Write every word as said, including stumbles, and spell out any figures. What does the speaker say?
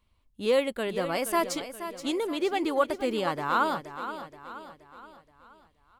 ஏழு கழுத வயசாச்சு, இன்னும் மிதிவண்டி ஓட்ட தெரியாதா?